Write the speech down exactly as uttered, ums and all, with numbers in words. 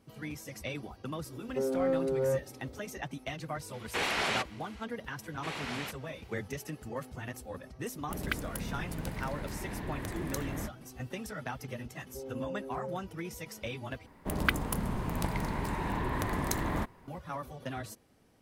three six A one, the most luminous star known to exist, and place it at the edge of our solar system, about one hundred astronomical units away, where distant dwarf planets orbit. This monster star shines with the power of six point two million suns, and things are about to get intense. The moment R one three six A one appears, more powerful than our